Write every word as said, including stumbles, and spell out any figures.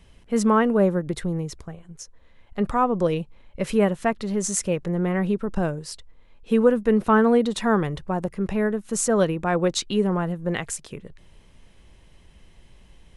His mind wavered between these plans, and probably, if he had effected his escape in the manner he proposed, he would have been finally determined by the comparative facility by which either might have been executed.